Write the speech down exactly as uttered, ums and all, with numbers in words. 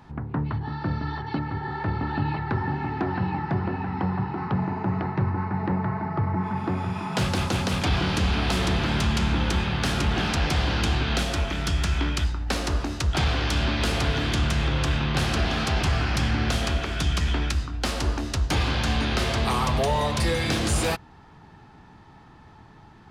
Walking